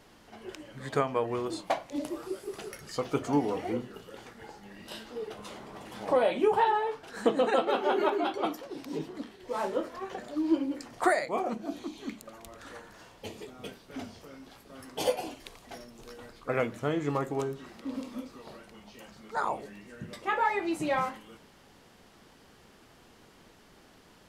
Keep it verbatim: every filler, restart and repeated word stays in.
What you talking about, Willis? Suck the drool up, dude. Craig, you high? Do I look high? Craig! What? I gotta change your microwave. No. Can I borrow your V C R?